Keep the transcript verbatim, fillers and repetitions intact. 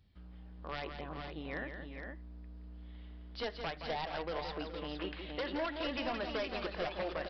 right down here. Just like that, a little sweet candy. There's more candies on the set. You could put a whole bunch